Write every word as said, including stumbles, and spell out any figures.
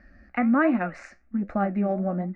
"At my house," replied the old woman.